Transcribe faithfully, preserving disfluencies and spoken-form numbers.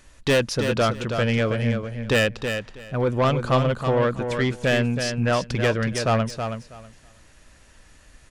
"Dead," said the doctor, bending over him. "Dead." And with one common accord, the three friends knelt together in silence.